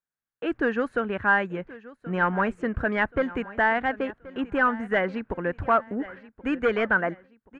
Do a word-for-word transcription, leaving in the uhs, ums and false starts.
est toujours sur les rails. Néanmoins, si une première pelletée de terre avait été envisagée pour le trois août, des délais dans la